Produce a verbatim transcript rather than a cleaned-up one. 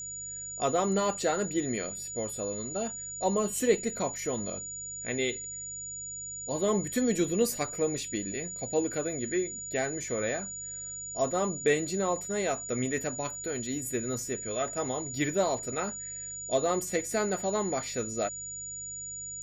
Adam ne yapacağını bilmiyor spor salonunda ama sürekli kapşonlu. Hani adam bütün vücudunu saklamış bildiğin. Kapalı kadın gibi gelmiş oraya. Adam bencin altına yattı. Millete baktı, önce izledi nasıl yapıyorlar. Tamam, girdi altına. Adam seksenle falan başladı zaten.